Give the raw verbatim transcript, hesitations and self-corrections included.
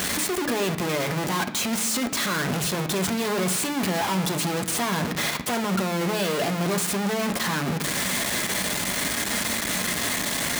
This is a grey beard without twists or tongue. If you'll give me a little finger, I'll give you a thumb. Thumb will go away, and little finger will come.